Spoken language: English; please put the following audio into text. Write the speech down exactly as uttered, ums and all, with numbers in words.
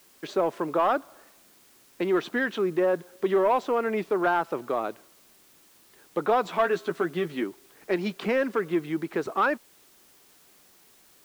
yourself from God, and you were spiritually dead, but you were also underneath the wrath of God. But God's heart is to forgive you, and he can forgive you because I